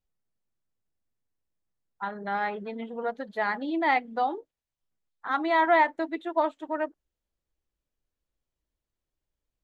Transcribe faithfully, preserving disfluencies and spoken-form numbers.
আল্লাহ, এই জিনিসগুলো তো জানি না একদম। আমি আরো এত কিছু কষ্ট করে